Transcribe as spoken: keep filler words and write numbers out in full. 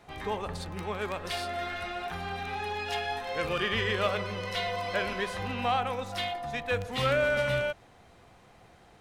todas nuevas, que morirían en mis manos si te fueras.